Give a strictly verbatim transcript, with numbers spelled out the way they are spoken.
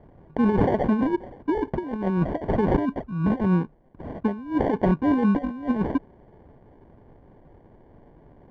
Il est fasciné, mais que la manifeste est faite bien mieux. La nuit, c'est un peu le dernier